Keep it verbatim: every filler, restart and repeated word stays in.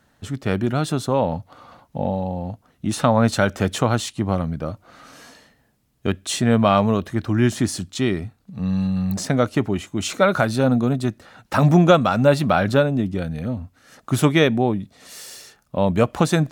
대비를 하셔서 어, 이 상황에 잘 대처하시기 바랍니다. 여친의 마음을 어떻게 돌릴 수 있을지 음, 생각해 보시고 시간을 가지자는 거는 이제 당분간 만나지 말자는 얘기 아니에요. 그 속에 뭐 어, 몇 퍼센트